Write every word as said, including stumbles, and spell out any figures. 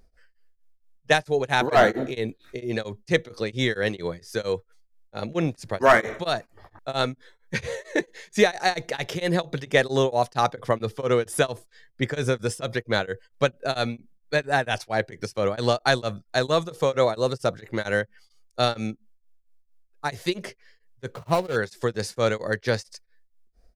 That's what would happen right. in, you know, typically here anyway. So um, wouldn't surprise right. me. But um, see, I, I I can't help but to get a little off topic from the photo itself because of the subject matter. But um, that, that, that's why I picked this photo. I love I love I love the photo. I love the subject matter. Um, I think the colors for this photo are just